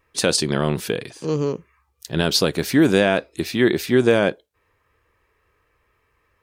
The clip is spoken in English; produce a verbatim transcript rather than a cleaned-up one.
testing their own faith. Mm-hmm. And I was like, if you're that, if you're, if you're that